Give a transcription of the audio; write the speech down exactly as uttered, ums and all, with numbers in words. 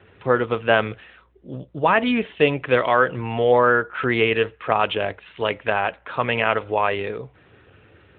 supportive of them. Why do you think there aren't more creative projects like that coming out of Y U?